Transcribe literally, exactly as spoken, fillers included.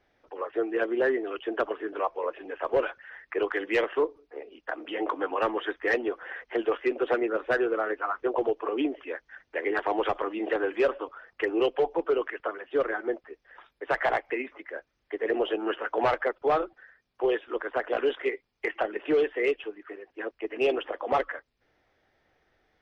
la población de Ávila y en el ochenta por ciento de la población de Zamora. Creo que el Bierzo, eh, y también conmemoramos este año el doscientos aniversario de la declaración como provincia, de aquella famosa provincia del Bierzo, que duró poco pero que estableció realmente esa característica que tenemos en nuestra comarca actual, pues lo que está claro es que estableció ese hecho diferencial que tenía nuestra comarca.